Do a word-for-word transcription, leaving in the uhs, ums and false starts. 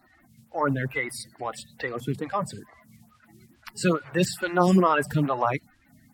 or in their case, watch Taylor Swift in concert. So this phenomenon has come to light